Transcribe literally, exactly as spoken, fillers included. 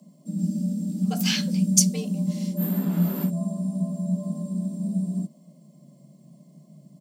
What's happening to me?